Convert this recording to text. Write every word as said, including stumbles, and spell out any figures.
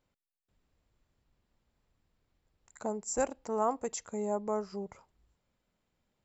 концерт лампочка и абажур